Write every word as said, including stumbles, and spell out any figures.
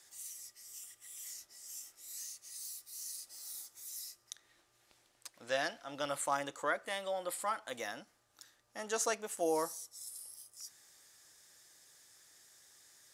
Then I'm going to find the correct angle on the front again, and just like before,